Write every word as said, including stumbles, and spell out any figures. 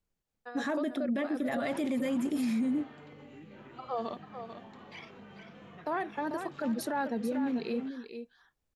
محبة افكر وجبان بقى في الأوقات اللي زي دي. اه طبعا الحيوان ده فكر بسرعة، طب يعمل ايه؟